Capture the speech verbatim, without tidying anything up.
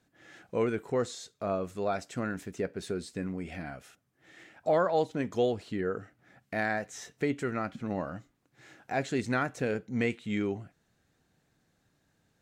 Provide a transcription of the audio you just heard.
over the course of the last two hundred fifty episodes than we have. Our ultimate goal here at Faith Driven Entrepreneur actually is not to make you